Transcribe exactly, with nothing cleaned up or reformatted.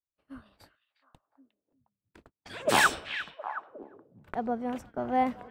Obowiązkowe